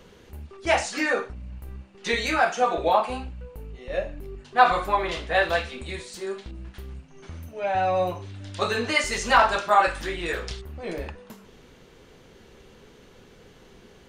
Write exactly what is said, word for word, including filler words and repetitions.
Yes, you! Do you have trouble walking? Yeah. Not performing in bed like you used to? Well... Well then this is not the product for you. Wait a minute.